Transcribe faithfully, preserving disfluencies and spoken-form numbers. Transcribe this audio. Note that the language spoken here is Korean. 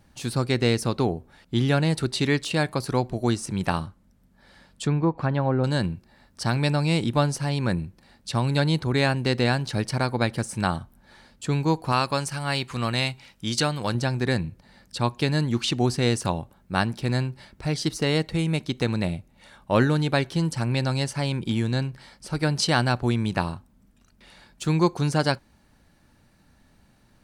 주석에 대해서도 일련의 조치를 취할 것으로 보고 있습니다. 중국 관영 언론은 장매넝의 이번 사임은 정년이 도래한 데 대한 절차라고 밝혔으나 중국 과학원 상하이 분원의 이전 원장들은 적게는 육십오 세에서 많게는 팔십 세에 퇴임했기 때문에 언론이 밝힌 장매넝의 사임 이유는 석연치 않아 보입니다. 중국 군사작